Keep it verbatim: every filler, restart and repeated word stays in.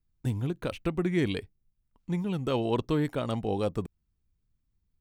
നിങ്ങള് കഷ്ടപ്പെടുകയല്ലേ, നിങ്ങളെന്താ ഓർത്തോയെ കാണാൻ പോകാത്തത്?